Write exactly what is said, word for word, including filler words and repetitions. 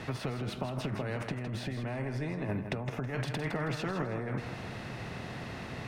This episode is sponsored by F D M C Magazine, and don't forget to take our survey.